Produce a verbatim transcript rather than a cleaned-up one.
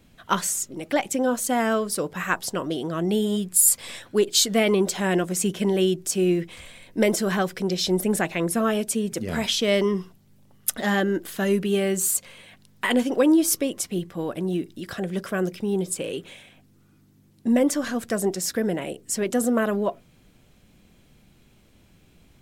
us neglecting ourselves or perhaps not meeting our needs, which then in turn obviously can lead to mental health conditions, things like anxiety, depression, yeah. um, phobias. And I think when you speak to people and you, you kind of look around the community, mental health doesn't discriminate. So it doesn't matter what